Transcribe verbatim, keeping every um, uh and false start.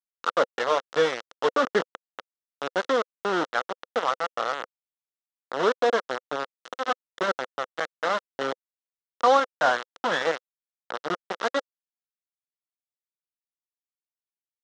것 같아요. 네. 어떻게, 사실 그 양국도 많아서 오월달에 보고 시작하니까 그 사월달 초에